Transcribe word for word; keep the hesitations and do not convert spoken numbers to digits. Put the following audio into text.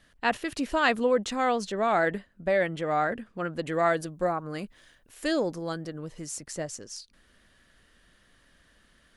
At fifty-five, Lord Charles Gerard, Baron Gerard, one of the Gerards of Bromley, filled London with his successes.